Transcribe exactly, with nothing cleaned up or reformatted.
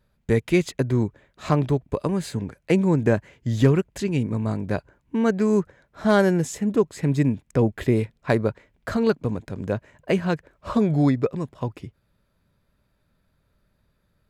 Package ꯑꯗꯨ ꯍꯥꯡꯗꯣꯛꯄ ꯑꯃꯁꯨꯡ ꯑꯩꯉꯣꯟꯗ ꯌꯧꯔꯛꯇ꯭ꯔꯤꯉꯩ ꯃꯃꯥꯡꯗ ꯃꯗꯨ ꯍꯥꯟꯅꯅ ꯁꯦꯝꯗꯣꯛ-ꯁꯦꯝꯖꯤꯟ ꯇꯧꯈ꯭ꯔꯦ ꯍꯥꯏꯕ ꯈꯪꯂꯛꯄ ꯃꯇꯝꯗ ꯑꯩꯍꯥꯛ ꯍꯪꯒꯣꯏꯕ ꯑꯃ ꯐꯥꯎꯈꯤ ꯫